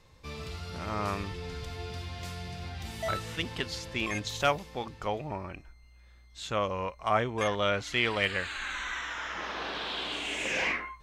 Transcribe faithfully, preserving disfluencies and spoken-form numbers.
Um, I think it's the Installable Gohan. So I will uh, see you later.